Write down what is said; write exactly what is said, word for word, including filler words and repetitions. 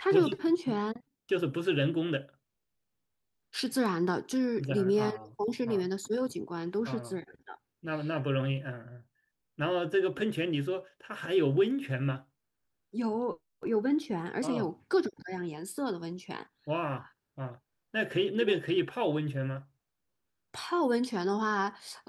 它这个不是喷泉就是不是人工的，是自然的，就是是这样里面啊黄石里面啊的所有景观都是自啊，然的。那那不容易，嗯嗯。然后这个喷泉，你说它还有温泉吗？有有温泉，而且有哦，各种各样颜色的温泉。哇啊，那可以那边可以泡温泉吗？泡温泉的话，